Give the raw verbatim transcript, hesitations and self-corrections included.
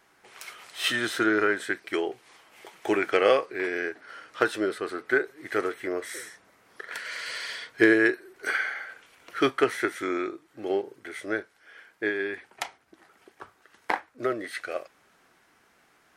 手術礼拝説教、これから、えー、始めさせていただきます。えー、復活節もですね、えー、何日か